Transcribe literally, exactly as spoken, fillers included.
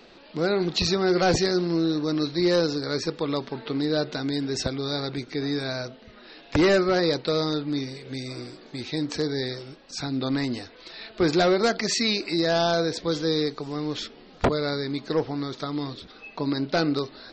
Bueno, muchísimas gracias, muy buenos días, gracias por la oportunidad también de saludar a mi querida tierra y a toda mi, mi, mi gente de sandoneña. Pues la verdad que sí, ya después de, como hemos fuera de micrófono, estamos comentando